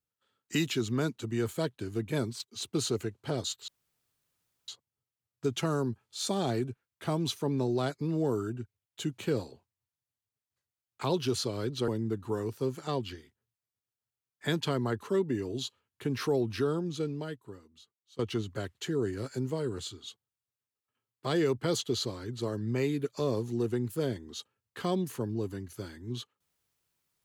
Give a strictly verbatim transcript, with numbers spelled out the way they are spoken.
Each is meant to be effective against specific pests. The term "cide" comes from the Latin word to kill. Algicides are the growth of algae. Antimicrobials control germs and microbes, such as bacteria and viruses. Biopesticides are made of living things, come from living things,